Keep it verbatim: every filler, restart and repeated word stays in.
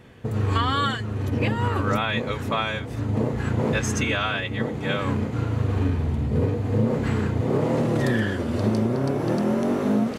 On. Yeah. All right, oh five S T I. Here we go.